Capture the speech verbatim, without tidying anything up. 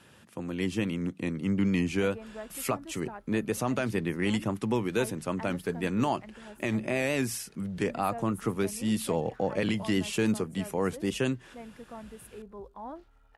from Malaysia and, in, and Indonesia fluctuate. They, they sometimes they're really comfortable with us and sometimes that they're not. And as there are controversies or, or allegations of deforestation,